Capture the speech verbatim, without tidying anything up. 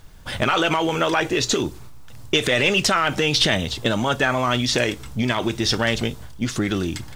And I let my woman know like this too. If at any time things change, in a month down the line you say you're not with this arrangement, you free to leave.